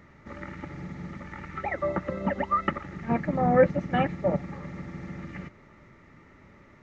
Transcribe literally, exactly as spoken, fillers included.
Oh, come on, where's this knife for?